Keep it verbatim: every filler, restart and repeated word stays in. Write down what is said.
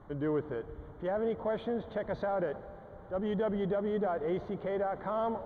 to do with it. If you have any questions, check us out at w w w dot a c k dot com